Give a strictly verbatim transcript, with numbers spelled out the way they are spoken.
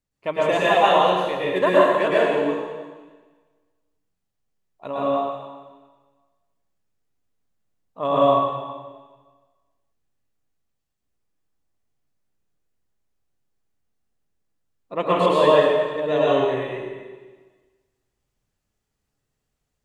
كمساحه ايه ده بجد؟ انا اه رقم صغير يا لهوي.